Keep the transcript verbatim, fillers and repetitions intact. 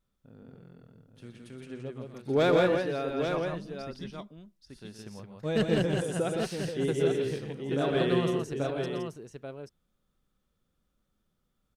Euh, tu, veux, tu veux que je développe un peu? Ouais, ouais, ouais, ouais, ouais, ouais, c'est déjà on, c'est qui? C'est moi. Ouais, c'est ça. Et non, non, c'est pas vrai. C'est pas vrai.